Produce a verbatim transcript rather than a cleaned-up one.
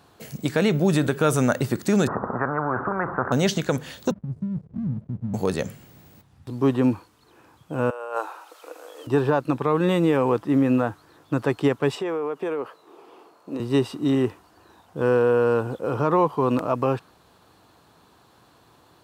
І калі будзе даказана эффектыўнасць зерневую сумесь са сланечнікам, то годзе. Будем э, держать направление вот именно на такие посевы. Во-первых, здесь и э, горох, он обогащен